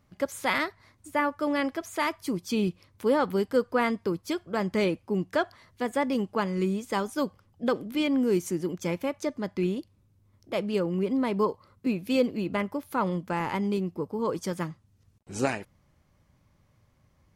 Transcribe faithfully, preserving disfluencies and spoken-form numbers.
cấp xã, giao công an cấp xã chủ trì, phối hợp với cơ quan, tổ chức, đoàn thể, cung cấp và gia đình quản lý, giáo dục, động viên người sử dụng trái phép chất ma túy. Đại biểu Nguyễn Mai Bộ, Ủy viên Ủy ban Quốc phòng và An ninh của Quốc hội cho rằng Giải